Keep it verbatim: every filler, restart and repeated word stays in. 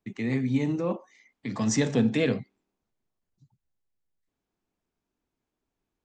te quedes viendo el concierto entero.